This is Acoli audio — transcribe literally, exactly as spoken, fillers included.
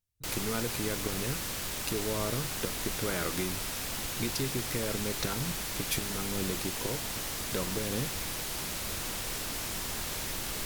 kinywalo ki agonya kiworo dok kitwerogi gitye ki kero me tam ki cwiny ma ngole ki kop dok bene